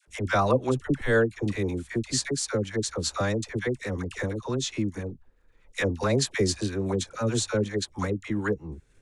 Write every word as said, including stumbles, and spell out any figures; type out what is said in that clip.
A ballot was prepared containing fifty-six subjects of scientific and mechanical achievement and blank spaces in which other subjects might be written.